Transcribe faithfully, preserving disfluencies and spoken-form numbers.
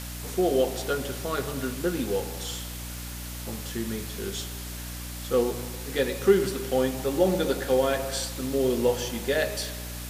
four watts down to five hundred milliwatts on two meters. So again, it proves the point, the longer the coax, the more the loss you get.